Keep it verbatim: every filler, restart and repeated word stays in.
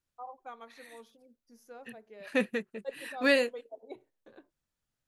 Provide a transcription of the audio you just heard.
pour faire marcher mon chien et tout ça. Fait que peut-être que tantôt, je Oui, vais y aller.